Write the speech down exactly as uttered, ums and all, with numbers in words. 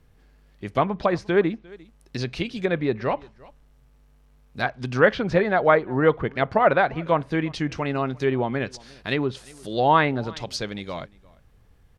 If Bumper plays thirty, is Akiki going to be a drop? That, the direction's heading that way real quick. Now, prior to that, he'd gone thirty-two, twenty-nine, and thirty-one minutes, and he was flying as a top seventy guy.